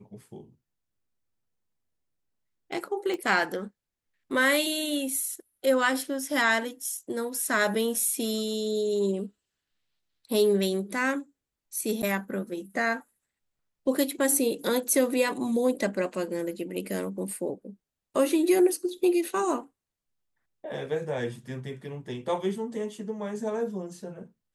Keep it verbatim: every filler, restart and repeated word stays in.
com fogo. É complicado. Mas eu acho que os realities não sabem se reinventar, se reaproveitar. Porque, tipo assim, antes eu via muita propaganda de Brincando com Fogo. Hoje em dia eu não escuto ninguém falar. É verdade, tem um tempo que não tem. Talvez não tenha tido mais relevância, né?